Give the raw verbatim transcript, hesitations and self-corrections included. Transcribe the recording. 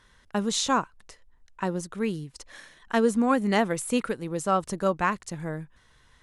I was shocked. I was grieved. I was more than ever secretly resolved to go back to her.